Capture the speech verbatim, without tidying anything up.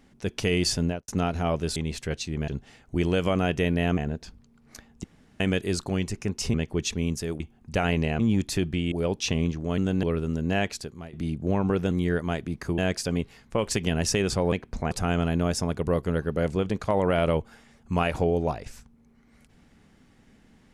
the case, and that's not how this any stretch of the imagination. We live on a dynamic planet. The climate is going to continue, which means it will be dynamic. You to be will change one than cooler than the next. It might be warmer than the year. It might be cool next. I mean, folks, again, I say this all like plant time, and I know I sound like a broken record, but I've lived in Colorado my whole life.